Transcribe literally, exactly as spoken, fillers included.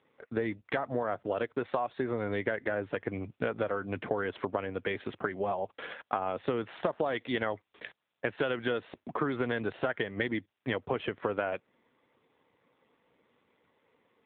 they got more athletic this offseason, and they got guys that can that are notorious for running the bases pretty well. Uh, so it's stuff like, you know, instead of just cruising into second, maybe, you know, push it for that